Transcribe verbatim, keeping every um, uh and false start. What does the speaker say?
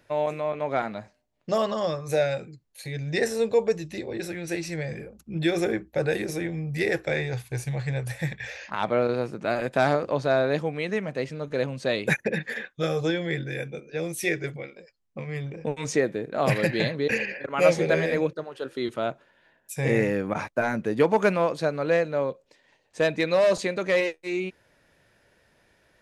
no, no, no gana. No, no, o sea, si el diez es un competitivo, yo soy un seis y medio. Yo soy, para ellos soy un diez para ellos, pues imagínate. Ah, pero o sea, estás, estás- o sea, eres humilde y me estás diciendo que eres un seis. No, soy humilde, ya, no- ya un siete ponle, humilde. Un siete. No, pues bien, bien. Mi hermano No, sí pero también le bien, gusta mucho el FIFA. sí. Eh, bastante. Yo porque no, o sea, no le, no, o sea, entiendo, siento que hay